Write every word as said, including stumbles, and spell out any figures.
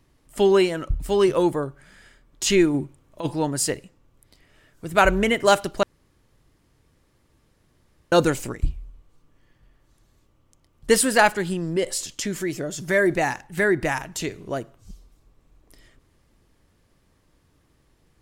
fully and fully over to Oklahoma City. With about a minute left to play, another three. This was after he missed two free throws. Very bad. Very bad, too. Like,